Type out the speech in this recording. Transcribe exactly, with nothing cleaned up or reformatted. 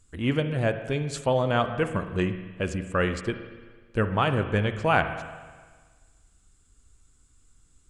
Even had things fallen out differently, as he phrased it, there might have been a clash.